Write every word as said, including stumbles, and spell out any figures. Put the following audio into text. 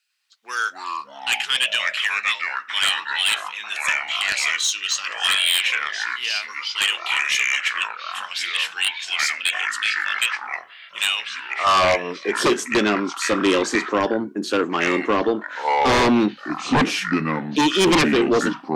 where I kind of don't care about my own life in the case of suicidal ideation. Yeah. I don't care so much about crossing the street because if somebody hits me, fuck it. You know? Um, except then I'm somebody else's problem instead of my own problem. Um, which, even if it wasn't